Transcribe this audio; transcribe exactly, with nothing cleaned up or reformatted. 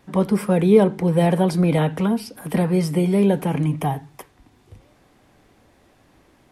pot oferir el poder dels miracles a través d'ella i l'eternitat.